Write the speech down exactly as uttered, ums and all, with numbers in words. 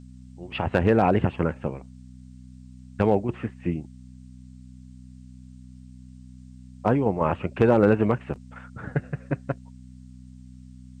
ومش هسهلها عليك عشان اكسبها. ده موجود في الصين. ايوه، ما عشان كده انا لازم اكسب.